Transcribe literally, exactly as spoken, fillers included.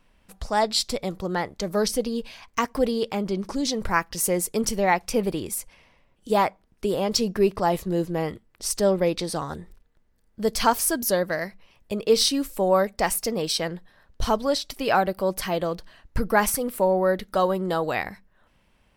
pledged to implement diversity, equity, and inclusion practices into their activities. Yet, the anti-Greek life movement still rages on. The Tufts Observer, in issue four, Destination, published the article titled Progressing Forward, Going Nowhere.